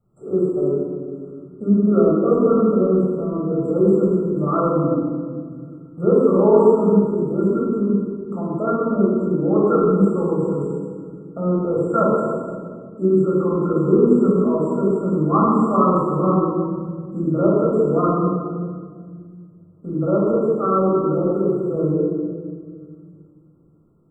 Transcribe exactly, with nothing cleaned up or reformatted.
into an open place from the adjacent environment. This erosion is visiting contaminating water resources, and as such is the contribution of section one fifty-one in bracket one in bracket five bracket J